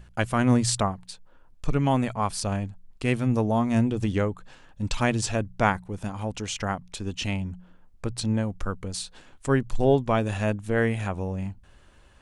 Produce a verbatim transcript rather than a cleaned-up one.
I finally stopped, put him on the offside, gave him the long end of the yoke, and tied his head back with that halter strap to the chain, but to no purpose, for he pulled by the head very heavily.